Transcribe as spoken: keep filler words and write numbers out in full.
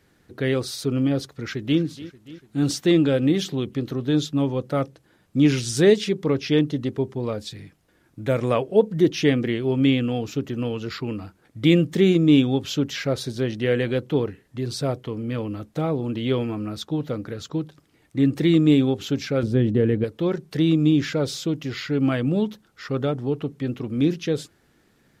ca el să se numească președinte, în stânga Nislui, pentru dânsul nu a votat nici zece la sută de populație. Dar la opt decembrie o mie nouă sute nouăzeci și unu, din trei mii opt sute șaizeci de alegători din satul meu natal, unde eu m-am născut, am crescut, din trei mii opt sute șaizeci de alegători, trei mii șase sute și mai mult și-au dat votul pentru Mircea.